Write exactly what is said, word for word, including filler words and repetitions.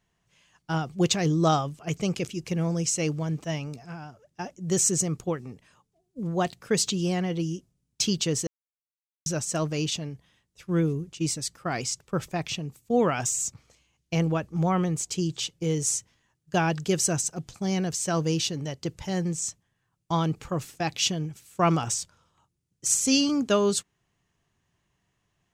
uh, which I love. I think if you can only say one thing, uh, uh, this is important. What Christianity teaches is a salvation through Jesus Christ, perfection for us. And what Mormons teach is God gives us a plan of salvation that depends on perfection from us. Seeing those